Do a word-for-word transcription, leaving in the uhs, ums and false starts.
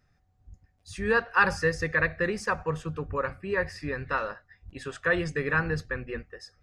Ciudad Arce se caracteriza por su topografía accidentada y sus calles de grandes pendientes.